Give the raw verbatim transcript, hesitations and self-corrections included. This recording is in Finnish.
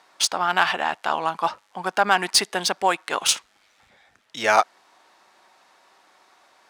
vähän nähdä, että ollaanko, onko tämä nyt sitten se poikkeus. Ja